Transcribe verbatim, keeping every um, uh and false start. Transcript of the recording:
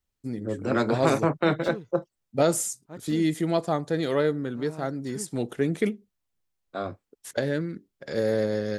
مش مش للدرجة. بهزر. بس في في مطعم تاني قريب من البيت عندي اسمه كرينكل. اه. فاهم؟ آه